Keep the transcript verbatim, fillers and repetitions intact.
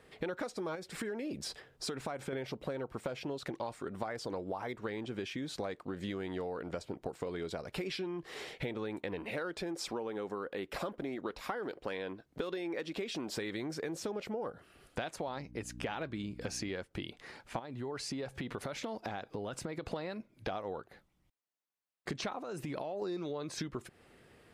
and are customized for your needs. Certified financial planner professionals can offer advice on a wide range of issues like reviewing your investment portfolio's allocation, handling an inheritance, rolling over a company retirement plan, building education savings, and so much more. That's why it's gotta be a C F P. Find your C F P professional at lets make a plan dot org. Ka'Chava is the all-in-one superfood.